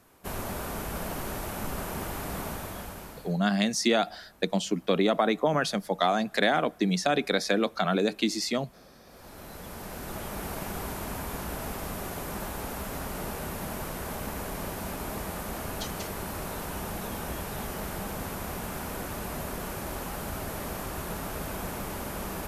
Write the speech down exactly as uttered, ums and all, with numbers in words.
Una agencia de consultoría para e-commerce enfocada en crear, optimizar y crecer los canales de adquisición.